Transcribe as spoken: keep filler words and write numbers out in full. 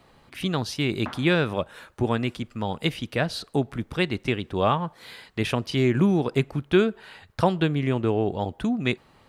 financiers et qui œuvrent pour un équipement efficace au plus près des territoires. Des chantiers lourds et coûteux, trente-deux millions d'euros en tout, mais